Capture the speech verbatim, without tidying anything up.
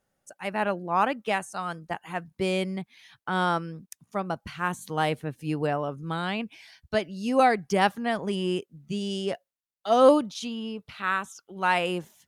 I've had a lot of guests on that have been um, from a past life, if you will, of mine, but you are definitely the O G past life